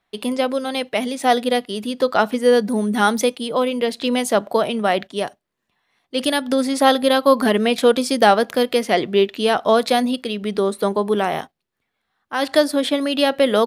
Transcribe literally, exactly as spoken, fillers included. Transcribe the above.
लेकिन जब उन्होंने पहली सालगिरह की थी तो काफ़ी ज़्यादा धूमधाम से की और इंडस्ट्री में सबको इनवाइट किया। लेकिन अब दूसरी सालगिरह को घर में छोटी सी दावत करके सेलिब्रेट किया और चंद ही करीबी दोस्तों को बुलाया। आजकल सोशल मीडिया पे लोग